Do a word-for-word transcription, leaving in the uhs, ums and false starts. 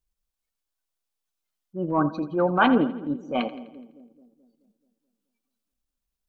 He wanted your money, he said.